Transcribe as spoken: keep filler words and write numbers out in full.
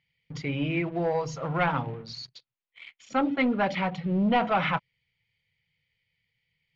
was aroused, something that had never happened.